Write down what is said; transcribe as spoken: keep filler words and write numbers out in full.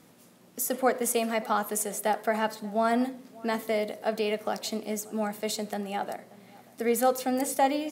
support the same hypothesis that perhaps one method of data collection is more efficient than the other. The results from this study